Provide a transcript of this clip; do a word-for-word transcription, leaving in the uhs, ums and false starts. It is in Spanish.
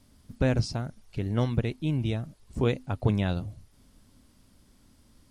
persa que el nombre India fue acuñado.